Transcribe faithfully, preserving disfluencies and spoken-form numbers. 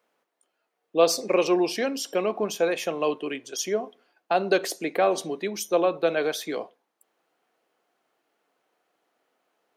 Les resolucions que no concedeixen l'autorització han d'explicar els motius de la denegació.